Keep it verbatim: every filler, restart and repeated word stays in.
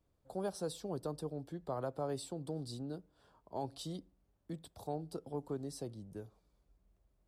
La conversation est interrompue par l'apparition d'Ondine, en qui Huldtbrand reconnaît sa guide.